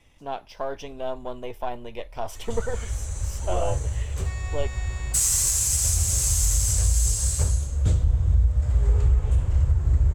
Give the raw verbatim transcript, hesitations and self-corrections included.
not charging them when they finally get customers. So, oh. like...